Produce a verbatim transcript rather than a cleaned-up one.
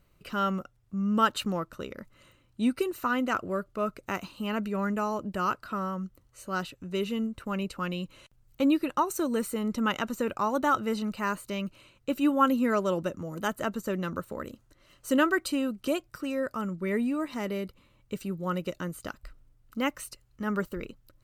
become much more clear. You can find that workbook at hannahbjorndal.com slash vision 2020. And you can also listen to my episode all about vision casting if you want to hear a little bit more. That's episode number forty. So number two, get clear on where you are headed if you want to get unstuck. Next, number three,